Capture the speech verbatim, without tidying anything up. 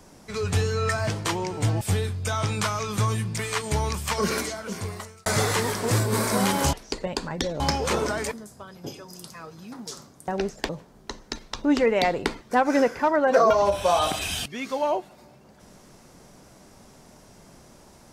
Spank my dog. That was cool. Who's your daddy? Now we're gonna cover letter. Oh fuck. Did he go off?